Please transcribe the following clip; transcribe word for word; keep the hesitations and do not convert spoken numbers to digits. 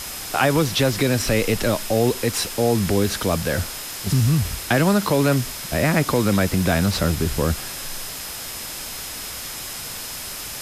I was just gonna say it. Uh, all it's all boys club there. Mm-hmm. I don't want to call them. Yeah, I called them. I think dinosaurs before.